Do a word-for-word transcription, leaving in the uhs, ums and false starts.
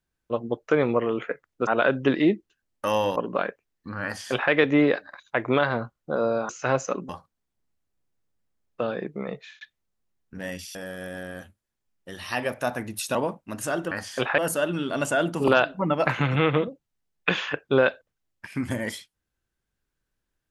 لخبطتني المرة اللي فاتت، بس على قد الإيد اه برضه عادي. ماشي. الحاجة دي حجمها آه، بس هسأل بقى. اه طيب ماشي. ماشي. آه الحاجة بتاعتك دي بتشتغل، ما انت سألت ماشي الحاجة. بقى سؤال من اللي انا سألته فهجاوب لا. انا بقى. لا. ماشي.